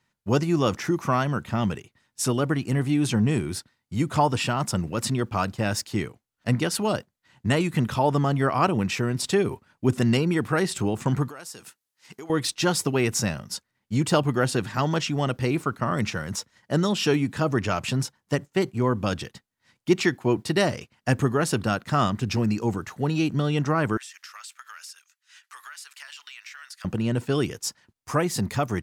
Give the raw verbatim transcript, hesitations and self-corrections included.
Whether you love true crime or comedy, celebrity interviews or news, you call the shots on what's in your podcast queue. And guess what? Now you can call them on your auto insurance too with the Name Your Price tool from Progressive. It works just the way it sounds. You tell Progressive how much you want to pay for car insurance, and they'll show you coverage options that fit your budget. Get your quote today at Progressive dot com to join the over twenty-eight million drivers who trust Progressive. Progressive Casualty Insurance Company and Affiliates. Price and coverage